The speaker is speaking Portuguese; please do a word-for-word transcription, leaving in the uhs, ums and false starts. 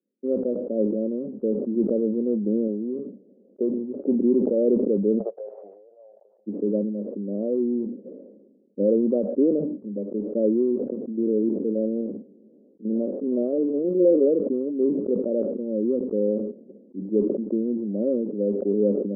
ia passar já, né? O P S G tava vindo bem aí. Todos descobriram qual era o problema do P S G, não chegar numa final e era o Mbappé, né? O Mbappé saiu, conseguiram aí chegar numa final e vamos agora tem um mês de preparação aí até o dia trinta e um de maio, né? Que vai ocorrer a final.